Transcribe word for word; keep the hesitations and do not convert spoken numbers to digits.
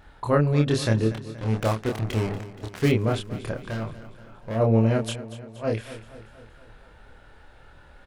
Accordingly descended, and the doctor continued, "The tree must be cut down, or I won't answer my wife."